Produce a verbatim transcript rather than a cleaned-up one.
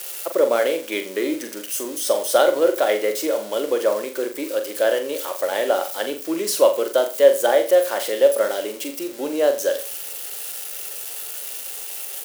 त्याप्रमाणे गेंडेई जुजुत्सू संवसारभर कायद्याची अंमलबजावणी करपी अधिकाऱ्यांनी आपणायला आनी पुलीस वापरतात त्या जायत्या खाशेल्या प्रणालींची ती बुन्याद जाली.